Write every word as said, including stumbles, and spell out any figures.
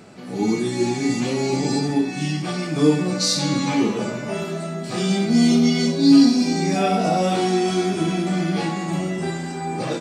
俺の命は君にある